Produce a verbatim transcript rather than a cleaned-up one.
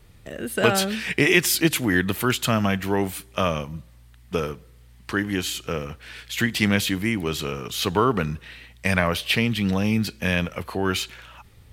So. But it's it's weird. The first time I drove um, the previous uh, Street Team S U V was a Suburban, and I was changing lanes, and of course